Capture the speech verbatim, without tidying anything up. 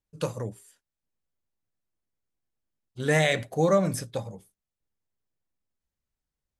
ست حروف. لاعب كورة من ست حروف.